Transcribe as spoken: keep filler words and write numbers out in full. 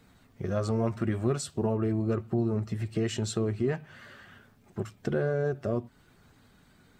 He doesn't want to reverse. Probably we gotta pull the notifications over here. Portrait out.